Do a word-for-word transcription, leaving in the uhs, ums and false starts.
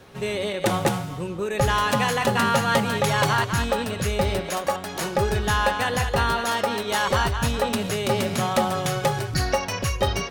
देबो घुंघुर लागल कांवरिया कीन देबो घुंघुर लागल कांवरिया कीन देबो।